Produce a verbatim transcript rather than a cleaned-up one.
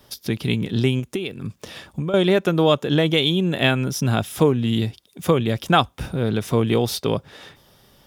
kring LinkedIn. Och möjligheten då att lägga in en sån här följ, följa-knapp eller följ oss då